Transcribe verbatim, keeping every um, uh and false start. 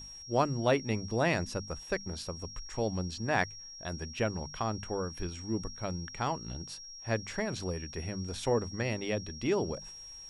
One lightning glance at the thickness of the patrolman's neck and the general contour of his rubicund countenance had translated to him the sort of man he had to deal with.